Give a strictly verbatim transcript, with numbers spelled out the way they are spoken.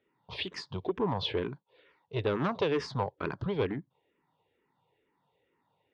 fixe de coupon mensuel et d'un intéressement à la plus-value